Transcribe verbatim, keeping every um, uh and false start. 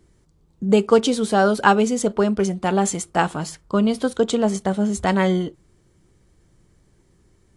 de coches usados a veces se pueden presentar las estafas. Con estos coches las estafas están al